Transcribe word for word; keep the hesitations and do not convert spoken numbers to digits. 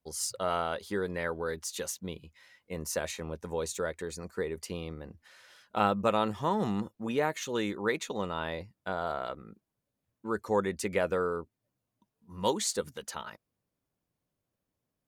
uh, here and there where it's just me in session with the voice directors and the creative team. And uh, but on Home, we actually, Rachel and I um, recorded together most of the time.